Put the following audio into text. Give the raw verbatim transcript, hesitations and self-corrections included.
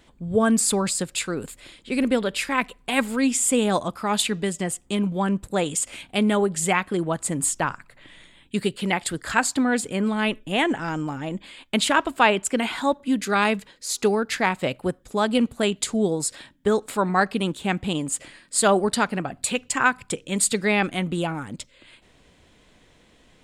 one source of truth. You're going to be able to track every sale across your business in one place and know exactly what's in stock. You could connect with customers inline and online. And Shopify, it's going to help you drive store traffic with plug-and-play tools built for marketing campaigns. So we're talking about TikTok to Instagram and beyond.